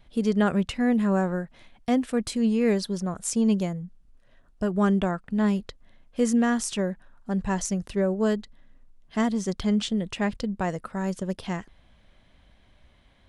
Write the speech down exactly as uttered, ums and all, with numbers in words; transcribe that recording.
He did not return, however, and for two years was not seen again. But one dark night, his master, on passing through a wood, had his attention attracted by the cries of a cat.